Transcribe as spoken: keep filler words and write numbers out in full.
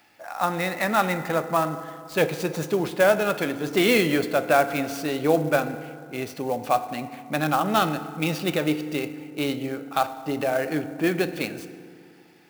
En anledning till att man söker sig till storstäder naturligtvis, det är ju just att där finns jobben i stor omfattning. Men en annan, minst lika viktig, är ju att det är där utbudet finns.